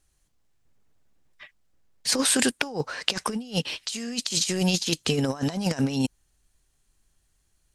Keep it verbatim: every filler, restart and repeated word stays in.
そうすると、逆にじゅういち、じゅうにじっていうのは何がメイン